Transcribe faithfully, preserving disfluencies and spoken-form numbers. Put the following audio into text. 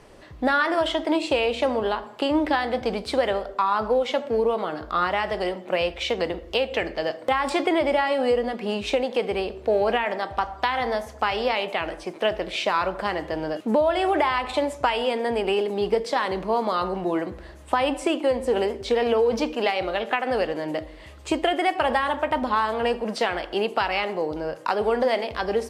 നാലു വർഷത്തിനു ശേഷമുള്ള കിങ് ഖാന്റെ തിരിച്ചുവരവ് ആഘോഷപൂർവ്വമാണ് ആരാധകരും പ്രേക്ഷകരും ഏറ്റെടുത്തത്. രാജ്യത്തിനെതിരായി ഉയരുന്ന ഭീഷണിക്കെതിരെ പോരാടുന്ന പത്താൻ എന്ന സ്പൈ ആയിട്ടാണ് ചിത്രത്തിൽ ഷാറുഖ് ഖാൻ എത്തുന്നത്. ബോളിവുഡ് ആക്ഷൻ സ്പൈ എന്ന നിലയിൽ മികച്ച അനുഭവമാകുമ്പോഴും ഫൈറ്റ് സീക്വൻസുകളിൽ ചില ലോജിക് ഇല്ലായ്മകൾ കടന്നു വരുന്നുണ്ട്. ചിത്രത്തിലെ പ്രധാനപ്പെട്ട ഭാഗങ്ങളെ കുറിച്ചാണ് ഇനി പറയാൻ പോകുന്നത്. അതുകൊണ്ട് തന്നെ അതൊരു